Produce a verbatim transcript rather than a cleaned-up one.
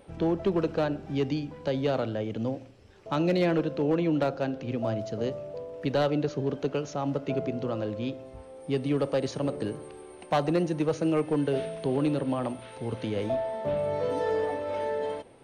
തോറ്റുകൊടുക്കാൻ യതി തയ്യാറല്ലായിരുന്നു. അങ്ങനെയാണ് ഒരു തോണി ഉണ്ടാക്കാൻ തീരുമാനിച്ചത്. പിതാവിൻ്റെ സുഹൃത്തുക്കൾ സാമ്പത്തിക പിന്തുണ നൽകി. യതിയുടെ പരിശ്രമത്തിൽ പതിനഞ്ച് ദിവസങ്ങൾ കൊണ്ട് തോണി നിർമ്മാണം പൂർത്തിയായി.